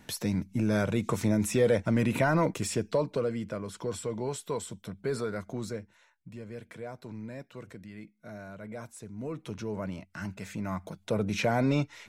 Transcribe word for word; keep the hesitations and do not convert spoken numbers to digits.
Epstein, il ricco finanziere americano che si è tolto la vita lo scorso agosto sotto il peso delle accuse di aver creato un network di eh, ragazze molto giovani, anche fino a quattordici anni,